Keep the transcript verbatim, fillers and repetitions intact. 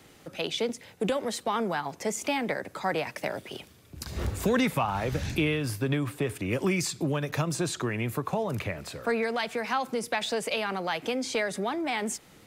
for patients who don't respond well to standard cardiac therapy. forty-five is the new fifty, at least when it comes to screening for colon cancer. For Your Life, Your Health, new specialist Ayanna Likens shares one man's